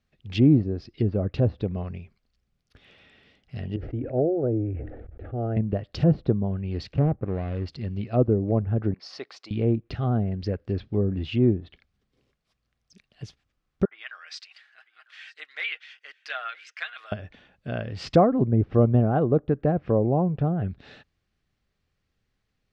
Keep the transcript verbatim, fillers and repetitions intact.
Jesus is our testimony. And it's the only time that testimony is capitalized in the other one hundred sixty-eight times that this word is used. That's pretty interesting. It made it, uh, it's kind of a, uh, startled me for a minute. I looked at that for a long time.